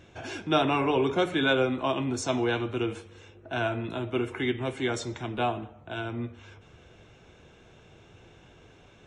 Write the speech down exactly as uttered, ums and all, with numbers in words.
No, not at all. Look, hopefully later on, on the summer we have a bit of um, a bit of cricket, and hopefully you guys can come down. Um,